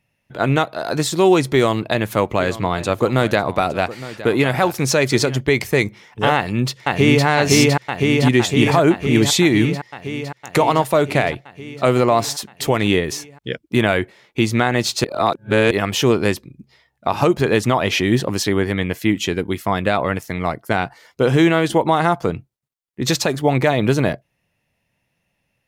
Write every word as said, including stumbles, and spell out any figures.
I'm not, uh, this will always be on N F L players' minds. I've got no doubt about that. But, you know, health and safety is such a big thing. Yep. And he has, he, he, you'd, you'd hope, you assume, gotten off okay over the last twenty years. Yep. You know, he's managed to, uh, the, I'm sure that there's, I hope that there's not issues, obviously, with him in the future that we find out or anything like that. But who knows what might happen? It just takes one game, doesn't it?